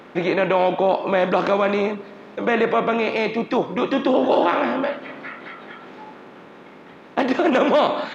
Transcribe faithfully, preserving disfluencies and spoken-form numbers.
Pergi nak dongkok main belah kawan ni. Sampai lepas panggil eh tutuh. Duk tutuh orang-orang lah. Ada nama.